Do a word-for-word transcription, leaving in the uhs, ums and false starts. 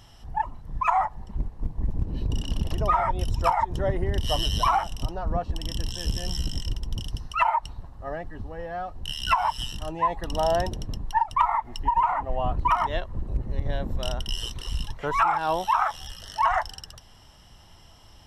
We don't have any obstructions right here, so I'm, just, I'm, not, I'm not rushing to get this fish in. Our anchor's way out on the anchored line. And people are coming to watch. Yep, we have uh, Kirsten Howell.